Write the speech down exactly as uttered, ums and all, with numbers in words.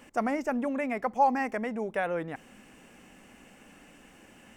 จะไม่ให้ฉันยุ่งได้ไงก็พ่อแม่แกไม่ดูแกเลยเนี่ย